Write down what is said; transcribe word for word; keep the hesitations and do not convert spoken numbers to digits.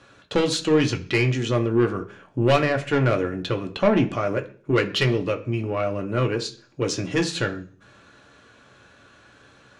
told stories of dangers on the river, one after another, until the tardy pilot, who had jingled up meanwhile unnoticed, was in his turn.